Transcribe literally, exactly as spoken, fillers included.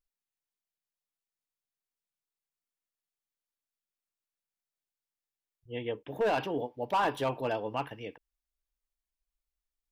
也也不会啊，就我我爸只要过来，我妈肯定也。